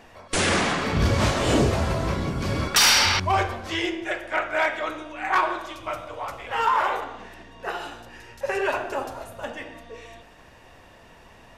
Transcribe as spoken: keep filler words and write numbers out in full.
ਉਹ ਜੀਤ ਤੇ ਕਰਦਾ ਕਿ ਉਹਨੂੰ ਇਹੋ ਜਿਹੀ ਬਦਦੁਆ ਦੇ ਨਾ ਰੱਬ ਦਾ ਵਾਸਤਾ ਜੀ